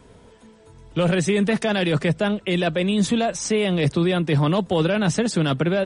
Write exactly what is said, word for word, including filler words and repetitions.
Los residentes canarios que están en la península, sean estudiantes o no, podrán hacerse una prueba